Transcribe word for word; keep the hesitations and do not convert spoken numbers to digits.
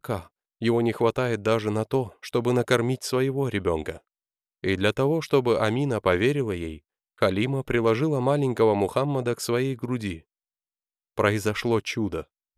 К. Его не хватает даже на то, чтобы накормить своего ребенка. И для того, чтобы Амина поверила ей, Халима приложила маленького Мухаммада к своей груди. Произошло чудо.